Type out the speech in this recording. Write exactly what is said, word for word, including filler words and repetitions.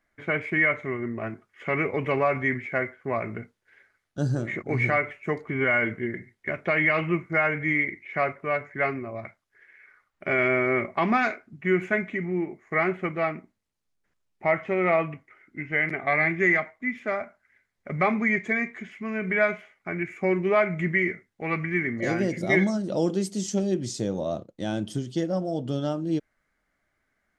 Mesela şeyi hatırladım ben. Sarı Odalar diye bir şarkısı vardı. O, ş- o şarkı çok güzeldi. Hatta yazıp verdiği şarkılar falan da var. Ee, ama diyorsan ki bu Fransa'dan parçalar alıp üzerine aranje yaptıysa ben bu yetenek kısmını biraz hani sorgular gibi olabilirim yani. Evet Çünkü ama orada işte şöyle bir şey var. Yani Türkiye'de ama o dönemde